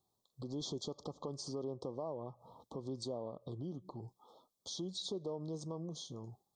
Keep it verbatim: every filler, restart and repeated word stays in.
Gdy się ciotka w końcu zorientowała, powiedziała: Emilku, przyjdźcie do mnie z mamusią.